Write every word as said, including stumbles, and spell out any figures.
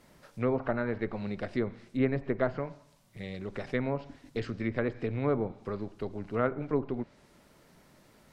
nuevos canales de comunicación. Y en este caso eh, lo que hacemos es utilizar este nuevo producto cultural, un producto cultural